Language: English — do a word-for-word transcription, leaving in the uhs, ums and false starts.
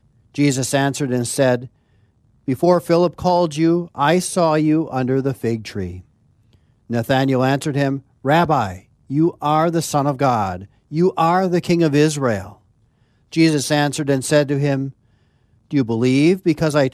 Jesus answered and said, Before Philip called you, I saw you under the fig tree. Nathanael answered him, Rabbi, you are the Son of God. You are the King of Israel. Jesus answered and said to him, Do you believe because I